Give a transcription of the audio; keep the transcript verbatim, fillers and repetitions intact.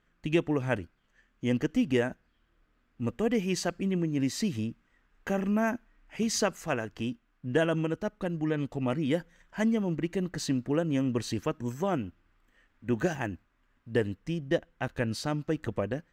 tiga puluh hari. Yang ketiga, metode hisab ini menyelisihi karena hisab falaki dalam menetapkan bulan Qamariyah hanya memberikan kesimpulan yang bersifat dzan, dugaan, dan tidak akan sampai kepada